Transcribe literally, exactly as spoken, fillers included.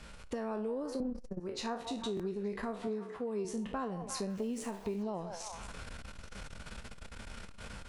There are laws also which have to do with the recovery of poise and balance when these have been lost.